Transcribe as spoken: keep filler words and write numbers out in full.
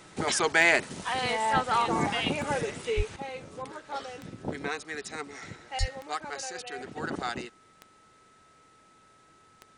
Smells so bad. Yeah. It smells awful. I can't hardly see. Hey, one more comment. Reminds me of the time I hey, locked my sister in the porta potty.